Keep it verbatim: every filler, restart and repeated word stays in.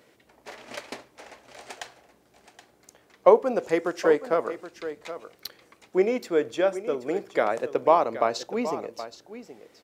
Open the paper tray Open cover. The paper tray cover. We need to adjust need the to length adjust guide the at the bottom by squeezing, the bottom by squeezing it.